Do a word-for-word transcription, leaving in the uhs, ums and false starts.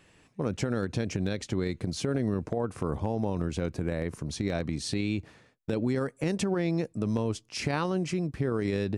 I want to turn our attention next to a concerning report for homeowners out today from C I B C that we are entering the most challenging period